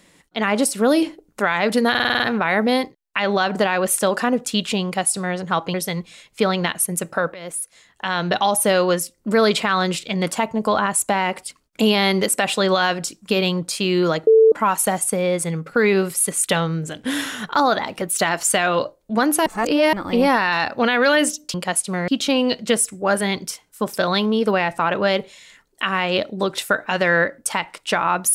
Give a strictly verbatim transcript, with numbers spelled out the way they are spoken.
And I just really thrived in that environment. I loved that I was still kind of teaching customers and helping and feeling that sense of purpose, um, but also was really challenged in the technical aspect, and especially loved getting to like processes and improve systems and all of that good stuff. So once I, yeah, yeah, when I realized customer teaching just wasn't fulfilling me the way I thought it would, I looked for other tech jobs